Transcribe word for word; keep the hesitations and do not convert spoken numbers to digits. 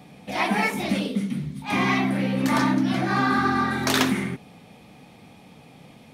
Diversity. Everyone belongs.